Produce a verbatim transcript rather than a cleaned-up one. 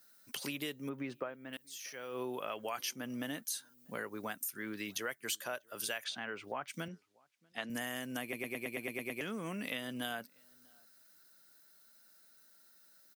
completed Movies by Minutes show, uh, Watchmen Minute, where we went through the director's cut of Zack Snyder's Watchmen. And then I get June in uh,